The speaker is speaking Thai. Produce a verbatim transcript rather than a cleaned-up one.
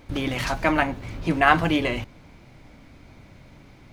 ดีเลยครับกำลังหิวน้ำพอดีเลย